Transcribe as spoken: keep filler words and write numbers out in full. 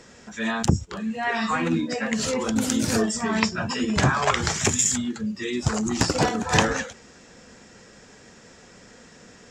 advanced, like highly technical and detailed things that take hours, maybe even days or weeks to prepare.